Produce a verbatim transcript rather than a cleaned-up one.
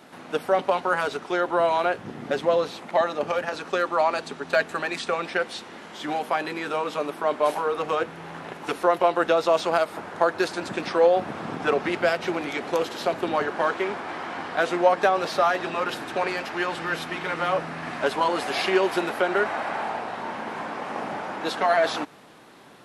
The front bumper has a clear bra on it, as well as part of the hood has a clear bra on it to protect from any stone chips, so you won't find any of those on the front bumper or the hood. The front bumper does also have park distance control that'll beep at you when you get close to something while you're parking. As we walk down the side, you'll notice the twenty inch wheels we were speaking about, as well as the shields in the fender. This car has some